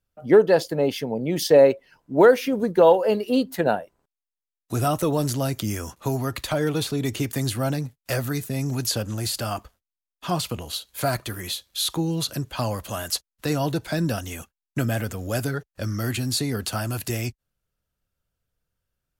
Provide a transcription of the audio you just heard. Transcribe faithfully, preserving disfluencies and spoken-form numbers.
your destination when you say, where should we go and eat tonight? Without the ones like you, who work tirelessly to keep things running, everything would suddenly stop. Hospitals, factories, schools, and power plants, they all depend on you. No matter the weather, emergency, or time of day,